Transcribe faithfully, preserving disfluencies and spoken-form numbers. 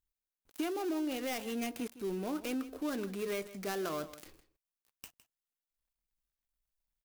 Chiemo mong'ere ahinya Kisumo en kuon gi rech galot.